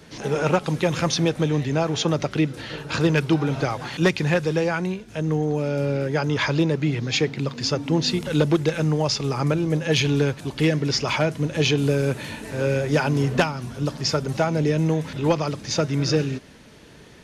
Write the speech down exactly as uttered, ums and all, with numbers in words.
الرقم كان خمسمائة مليون دينار، وصلنا تقريبا خذينا الدوبل نتاعو، لكن هذا لا يعني انه يعني حلينا به مشاكل الاقتصاد التونسي. لابد ان نواصل العمل من اجل القيام بالاصلاحات، من اجل يعني دعم الاقتصاد نتاعنا، لانه الوضع الاقتصادي مازال